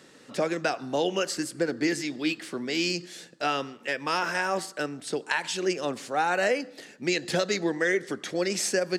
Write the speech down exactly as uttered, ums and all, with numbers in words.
Talking about moments, it's been a busy week for me um, at my house. Um, so actually on Friday, me and Tubby were married for twenty-seven